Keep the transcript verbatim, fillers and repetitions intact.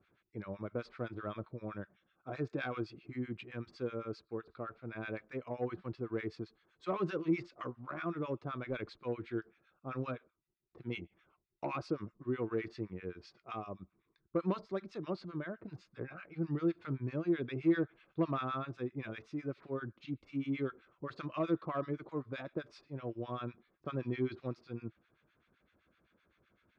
you know, one of my best friends around the corner. Uh, his dad was a huge IMSA sports car fanatic. They always went to the races. So I was at least around it all the time. I got exposure on what, to me, awesome real racing is. Um, but most, like I said, most of Americans, they're not even really familiar. They hear Le Mans, they, you know, they see the Ford G T or or some other car, maybe the Corvette that's, you know, won. It's on the news once in